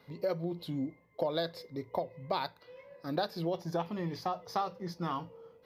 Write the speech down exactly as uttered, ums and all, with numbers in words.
be able to collect the cup back, and that is what is happening in the south southeast now.